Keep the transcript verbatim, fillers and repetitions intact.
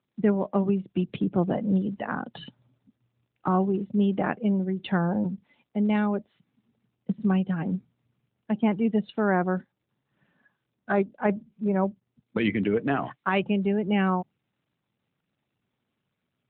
there will always be people that need that, always need that in return. And now it's it's my time. I can't do this forever. I, I, you know. But you can do it now. I can do it now.